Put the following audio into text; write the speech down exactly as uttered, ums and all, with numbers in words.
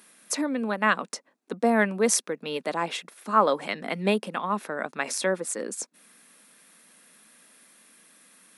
Herman went out, the Baron whispered me that I should follow him and make an offer of my services.